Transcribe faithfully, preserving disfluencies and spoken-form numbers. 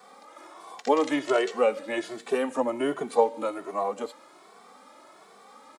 One of these resignations came from a new consultant endocrinologist